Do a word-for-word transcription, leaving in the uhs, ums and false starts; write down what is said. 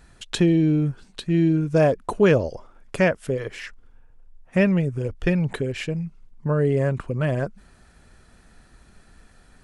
to, to that quill, catfish. Hand me the pincushion, Marie Antoinette.